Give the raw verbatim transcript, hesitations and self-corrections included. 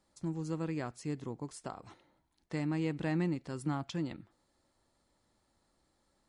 osnovu za varijacije drugog stava. Tema je bremenita značenjem.